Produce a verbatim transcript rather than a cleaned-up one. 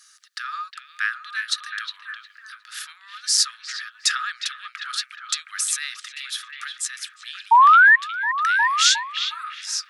The dog bounded out of the door, and before the soldier had time to wonder what he would do or say if the beautiful princess really appeared, there she was.